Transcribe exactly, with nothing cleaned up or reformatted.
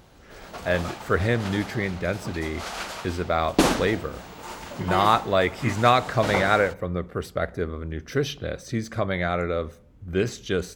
And for him, nutrient density is about flavor. Not like, he's not coming at it from the perspective of a nutritionist. He's coming at it of, this just